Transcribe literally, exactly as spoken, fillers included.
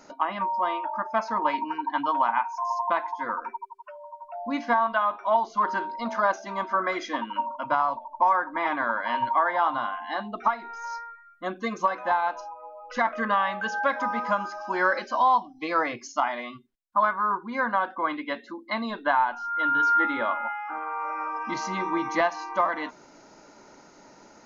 I am playing Professor Layton and the Last Spectre. We found out all sorts of interesting information about Bard Manor and Ariana and the pipes and things like that. Chapter nine, the Spectre becomes clear. It's all very exciting. However, we are not going to get to any of that in this video. You see, we just started